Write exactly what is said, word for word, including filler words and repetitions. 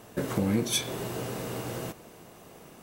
point